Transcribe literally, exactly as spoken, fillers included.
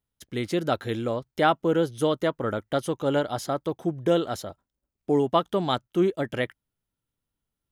डिस्प्लेचेर दाखयल्लो त्या परस जो त्या प्रॉडक्टाचो कलर आसा तो खूब डल आसा. पळोवपाक तो मात्तूय अट्रॅक्